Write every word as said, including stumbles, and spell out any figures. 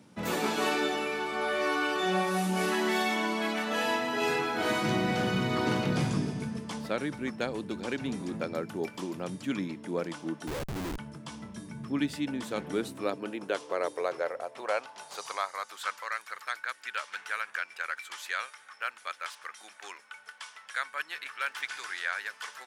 Sari berita untuk hari Minggu tanggal dua puluh enam Juli dua ribu dua puluh. Polisi New South Wales telah menindak para pelanggar aturan setelah ratusan orang tertangkap tidak menjalankan jarak sosial dan batas berkumpul. Kampanye iklan Victoria yang berfokus